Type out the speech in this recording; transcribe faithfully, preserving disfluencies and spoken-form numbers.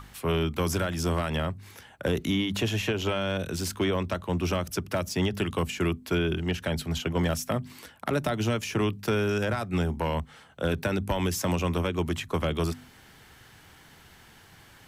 w, do zrealizowania. I cieszę się, że zyskuje on taką dużą akceptację nie tylko wśród mieszkańców naszego miasta, ale także wśród radnych, bo ten pomysł samorządowego Bycikowego